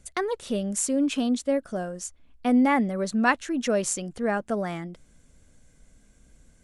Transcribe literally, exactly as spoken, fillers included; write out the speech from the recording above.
and the king soon changed their clothes, and then there was much rejoicing throughout the land.